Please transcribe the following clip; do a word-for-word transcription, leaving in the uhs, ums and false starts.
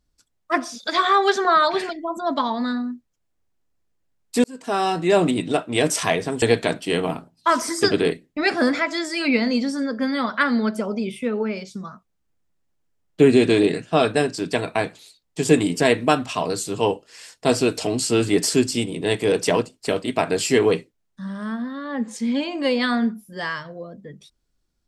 啊，他为什么为什么一定要这么薄呢？就是它要你让你要踩上这个感觉吧，哦，其实对不对？有没有可能它就是一个原理，就是那跟那种按摩脚底穴位是吗？对对对对，它有那样子这样的哎，就是你在慢跑的时候，但是同时也刺激你那个脚底脚底板的穴位。啊，这个样子啊，我的天，